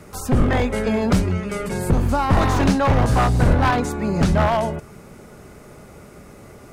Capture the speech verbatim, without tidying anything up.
to make ends meet, survive. What you know about the lights being off?